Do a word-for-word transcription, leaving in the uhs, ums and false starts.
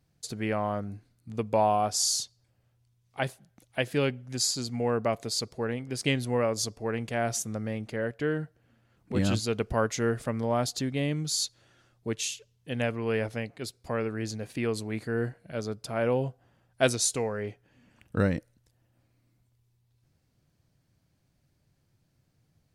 to be on, The Boss. I I feel like this is more about the supporting. This game's more about the supporting cast than the main character, which yeah. is a departure from the last two games, which inevitably I think is part of the reason it feels weaker as a title, as a story. Right.